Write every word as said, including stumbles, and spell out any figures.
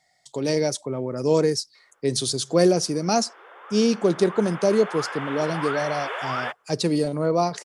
colegas, colaboradores, en sus escuelas y demás. Y cualquier comentario, pues que me lo hagan llegar a, a h villanueva